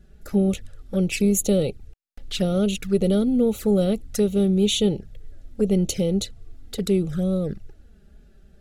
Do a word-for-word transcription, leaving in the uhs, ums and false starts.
caught on Tuesday, charged with an unlawful act of omission with intent to do harm.